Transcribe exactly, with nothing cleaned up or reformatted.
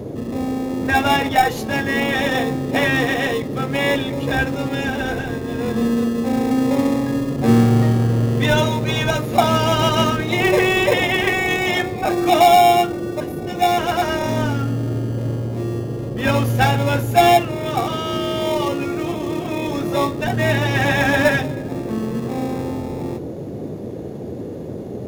Ne var yaşları heyfim el kerdimi Biyavgi vefayim mekon bastına Biyav ser ve ser al ruzum dene